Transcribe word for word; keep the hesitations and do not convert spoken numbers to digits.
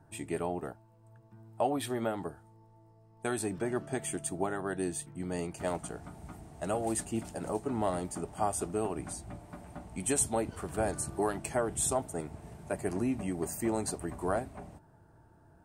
as you get older. Always remember, there is a bigger picture to whatever it is you may encounter, and always keep an open mind to the possibilities. You just might prevent or encourage something that could leave you with feelings of regret